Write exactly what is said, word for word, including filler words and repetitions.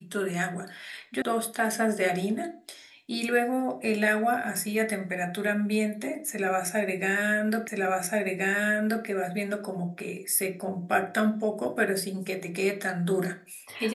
litro de agua. Yo dos tazas de harina y luego el agua así a temperatura ambiente se la vas agregando, se la vas agregando, que vas viendo como que se compacta un poco, pero sin que te quede tan dura. Ella